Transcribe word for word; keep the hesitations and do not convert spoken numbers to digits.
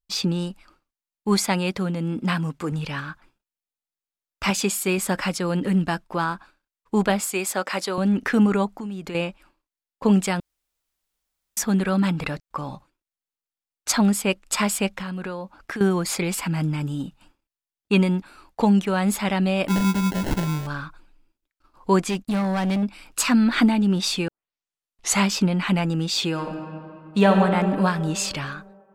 심히 우상의 도는 나무뿐이라. 다시스에서 가져온 은박과 우바스에서 가져온 금으로 꿈이 돼 공장 손으로 만들었고 청색 자색 감으로 그 옷을 삼았나니 이는 공교한 사람의 문문문문과 오직 여호와는 참 하나님이시요 사시는 하나님이시요 영원한 왕이시라.